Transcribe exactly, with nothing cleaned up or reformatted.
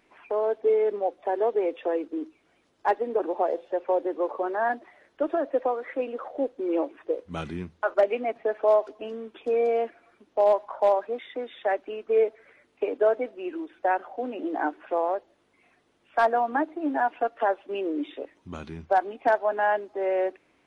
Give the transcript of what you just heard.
افراد مبتلا به اچ آی وی از این داروها استفاده بکنن، دو تا اتفاق خیلی خوب میفته. بله. اولین اتفاق این که با کاهش شدید تعداد ویروس در خون این افراد سلامت این افراد تضمین میشه. بله. و میتوانند